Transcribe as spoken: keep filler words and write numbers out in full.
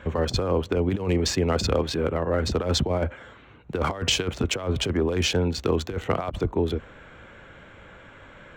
of ourselves that we don't even see in ourselves yet, all right? So that's why the hardships, the trials and tribulations, those different obstacles